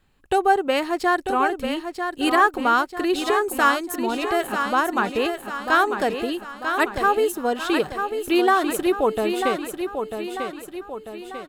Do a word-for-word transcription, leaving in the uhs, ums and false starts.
October બે હજાર ત્રણથી ઇરાકમાં ક્રિશ્ચિયન સાયન્સ મોનિટર અખબાર માટે કામ કરતી અઠ્ઠાવીસ વર્ષીય ફ્રીલાન્સ રિપોર્ટર છે.